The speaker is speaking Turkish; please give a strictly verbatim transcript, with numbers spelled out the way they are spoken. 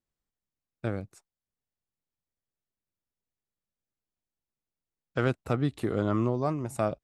Evet. Evet, tabii ki önemli olan mesela